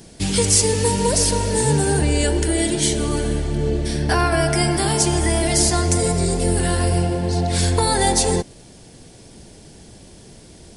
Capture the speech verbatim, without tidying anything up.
It's in my muscle memory, I'm pretty sure. I recognize you, there is something in your eyes. Won't let you